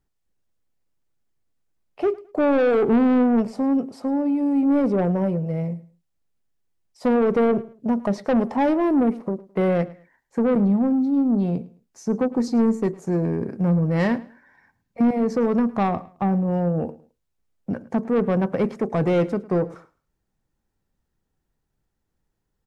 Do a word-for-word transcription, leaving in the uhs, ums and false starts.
結構、うん、そ、そういうイメージはないよね。そうで、なんかしかも台湾の人って、すごい日本人にすごく親切なのね。えーそう、なんか、あの、な例えばなんか駅とかでちょっと